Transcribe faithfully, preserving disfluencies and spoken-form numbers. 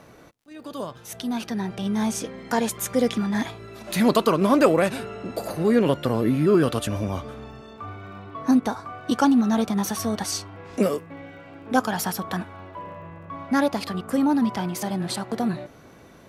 ということは好きな人なんていないし、彼氏作る気もない。でもだったらなんで俺？こういうのだったらユウヤたちの方が。あんたいかにも慣れてなさそうだし。だから誘ったの。慣れた人に食い物みたいにされるの尺だもん。